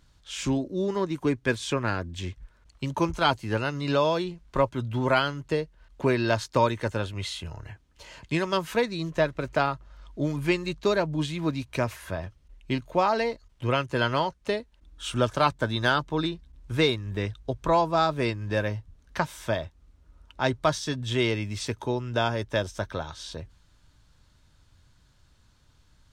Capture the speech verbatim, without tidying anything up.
su uno di quei personaggi incontrati da Nanni Loi proprio durante quella storica trasmissione. Nino Manfredi interpreta un venditore abusivo di caffè, il quale durante la notte sulla tratta di Napoli vende o prova a vendere caffè ai passeggeri di seconda e terza classe.